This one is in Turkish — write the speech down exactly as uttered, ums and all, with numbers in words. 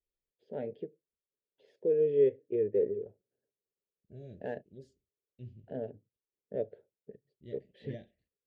sanki psikoloji irdeliyor. Evet. Yani, evet. Yap. Ya, ya,